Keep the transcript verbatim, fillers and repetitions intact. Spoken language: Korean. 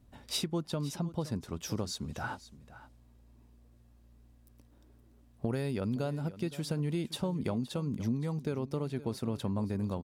십오 점 삼 퍼센트로 줄었습니다. 올해 연간 합계 출산율이 처음 영 점 육 명대로 떨어질 것으로 전망되는